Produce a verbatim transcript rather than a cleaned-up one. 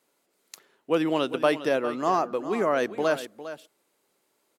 Whether you want to debate that or not, but we are a blessed